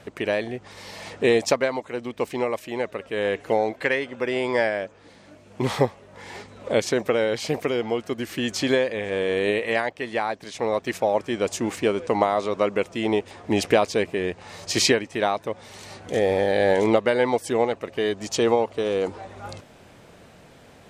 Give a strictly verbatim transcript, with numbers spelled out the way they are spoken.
Pirelli e ci abbiamo creduto fino alla fine, perché con Craig Breen è, no, è sempre, sempre molto difficile e, e anche gli altri sono andati forti, da Ciuffi a De Tommaso, da Albertini. Mi dispiace che si sia ritirato, è una bella emozione, perché dicevo che